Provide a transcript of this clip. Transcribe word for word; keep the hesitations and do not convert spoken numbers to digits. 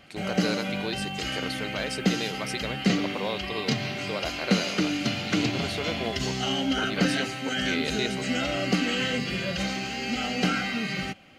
que un catedrático dice que el que resuelva ese tiene básicamente aprobado todo, toda la carrera, ¿verdad? Y él resuelve como por, por diversión, porque él es